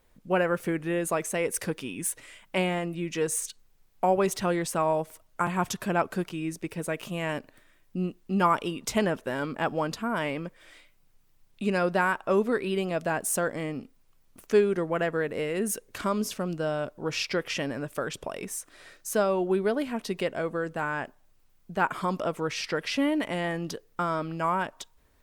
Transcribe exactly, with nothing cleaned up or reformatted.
whatever food it is, like say it's cookies, and you just always tell yourself, I have to cut out cookies because I can't n- not eat ten of them at one time. You know, that overeating of that certain food or whatever it is comes from the restriction in the first place. So we really have to get over that that hump of restriction and um, not